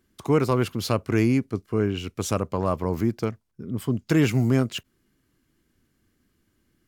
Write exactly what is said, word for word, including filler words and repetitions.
de cor, talvez começar por aí, para depois passar a palavra ao Vítor. No fundo, três momentos